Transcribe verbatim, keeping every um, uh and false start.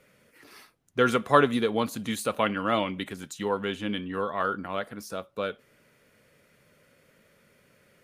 there's a part of you that wants to do stuff on your own because it's your vision and your art and all that kind of stuff. But